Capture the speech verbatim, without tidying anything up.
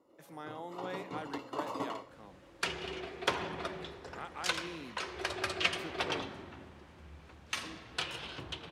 If my own way, I regret the outcome. I, I need to put